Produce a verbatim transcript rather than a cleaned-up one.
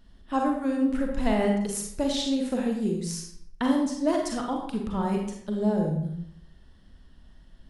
Have a room prepared especially for her use, and let her occupy it alone.